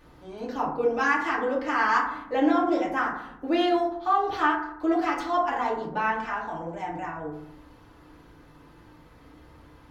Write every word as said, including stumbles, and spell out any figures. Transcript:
ขอบคุณมากค่ะคุณลูกค้าและนอกเหนือจากวิวห้องพักคุณลูกค้าชอบอะไรอีกบ้างคะของโรงแรมเรา